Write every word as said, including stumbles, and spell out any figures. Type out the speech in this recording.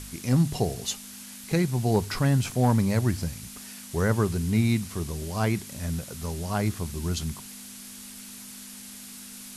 the impulse capable of transforming everything, wherever the need for the light and the life of the risen